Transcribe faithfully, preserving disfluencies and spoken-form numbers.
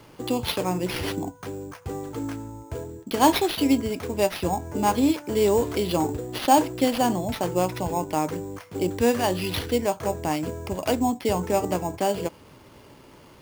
Retour sur investissement. Grâce au suivi des conversions, Marie, Léo et Jean savent quelles annonces AdWords sont rentables et peuvent ajuster leur campagne pour augmenter encore davantage leur